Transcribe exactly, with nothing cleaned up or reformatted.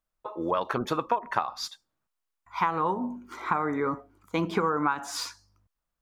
welcome to the podcast. Hello, how are you? Thank you very much.